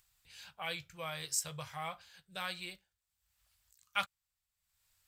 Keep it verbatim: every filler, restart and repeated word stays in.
aitwaye Sabaha, naye